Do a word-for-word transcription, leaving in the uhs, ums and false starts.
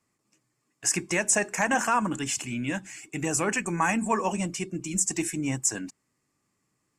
Es gibt derzeit keine Rahmenrichtlinie, in der solche gemeinwohlorientierten Dienste definiert sind.